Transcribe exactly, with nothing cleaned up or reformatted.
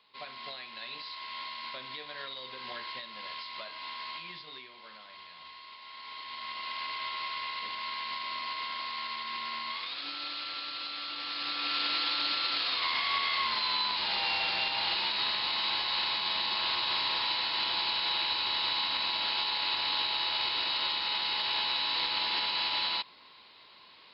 If I'm flying nice, if I'm giving her a little bit more, ten minutes, but easily over nine now.